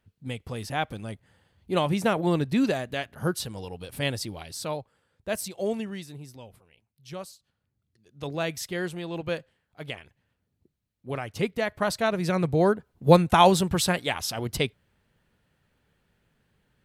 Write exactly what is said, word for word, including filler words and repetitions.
make plays happen. Like, you know, if he's not willing to do that, that hurts him a little bit fantasy-wise. So that's the only reason he's low for me. Just the leg scares me a little bit. Again, would I take Dak Prescott if he's on the board? one thousand percent yes, I would take